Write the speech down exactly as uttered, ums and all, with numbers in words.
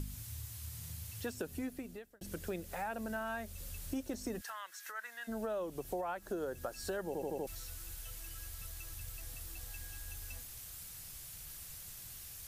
Just a few feet difference between Adam and I. He could see the Tom strutting in the road before I could by several.